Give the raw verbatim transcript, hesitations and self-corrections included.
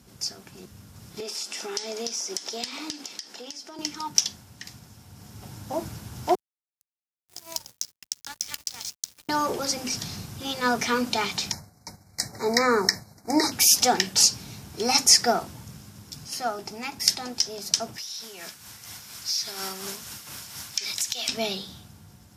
It's okay. Let's try this again. Please, bunny hop. Oh, oh. I'll count that. No, it wasn't clean. I'll count that. And now, next stunt. Let's go. So, the next stunt is up here. So, let's get ready.